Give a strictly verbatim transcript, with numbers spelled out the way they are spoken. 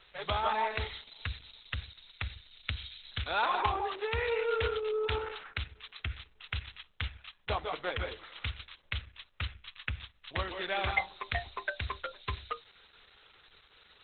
Everybody, I want to see you. Stop the bass. Work it out.